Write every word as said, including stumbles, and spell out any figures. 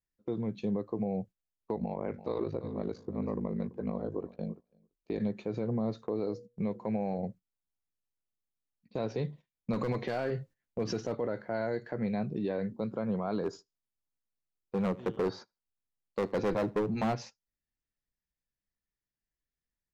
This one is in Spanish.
Es muy chimba como, como ver todos los animales que uno normalmente no ve porque tiene que hacer más cosas, no como, o sea, sí, no como que hay, usted está por acá caminando y ya encuentra animales, sino que pues toca hacer algo más.